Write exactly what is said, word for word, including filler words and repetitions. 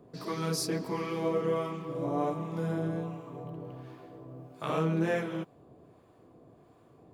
Secula seculorum. Amen. Alleluia.